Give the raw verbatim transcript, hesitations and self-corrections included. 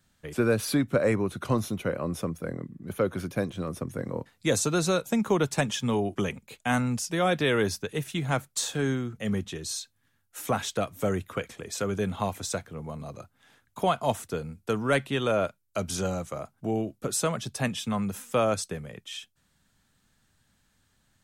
So they're super able to concentrate on something, focus attention on something? Or Yeah, so there's a thing called attentional blink. And the idea is that if you have two images flashed up very quickly, so within half a second of one another, quite often the regular observer will put so much attention on the first image